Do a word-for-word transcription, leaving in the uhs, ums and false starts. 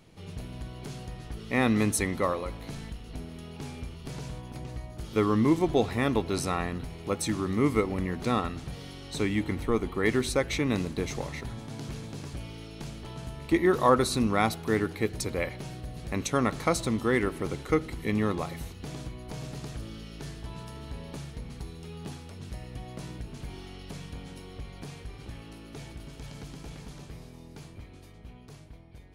and mincing garlic. The removable handle design lets you remove it when you're done, so you can throw the grater section in the dishwasher. Get your Artisan Rasp Grater Kit today and turn a custom grater for the cook in your life.